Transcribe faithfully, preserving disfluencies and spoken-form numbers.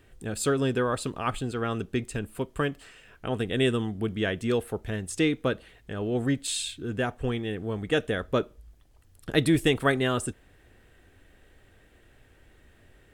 You know, certainly there are some options around the Big Ten footprint. I don't think any of them would be ideal for Penn State, but you know, we'll reach that point when we get there. But I do think right now is the